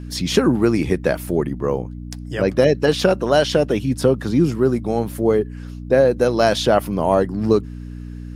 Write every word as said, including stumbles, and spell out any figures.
he should have really hit that forty, bro. Yep. Like that that shot, the last shot that he took, because he was really going for it. That that last shot from the arc looked